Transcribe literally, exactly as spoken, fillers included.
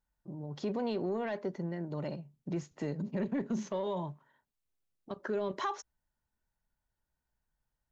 뭐 기분이 우울할 때 듣는 노래 리스트 이러면서 막 그런 팝